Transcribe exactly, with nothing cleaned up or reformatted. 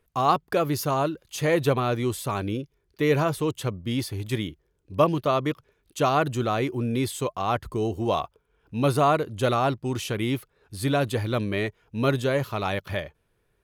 آپ کا وصال چھ جمادی الثانی تیرہ سو چھبیس ہجری بمطابق چار جولائی انیس سو آٹھ کو ہوا مزار جلال پور شریف ضلع جہلم میں مرجع خلائق ہے.